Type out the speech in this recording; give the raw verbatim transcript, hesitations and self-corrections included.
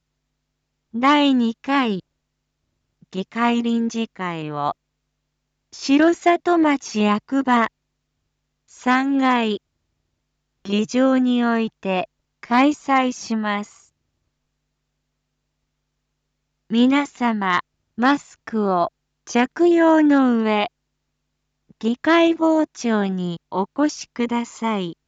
だいにかい議会臨時会を城里町役場さんがい議場において開催します。皆様、マスクを着用の上、議会傍聴にお越しください。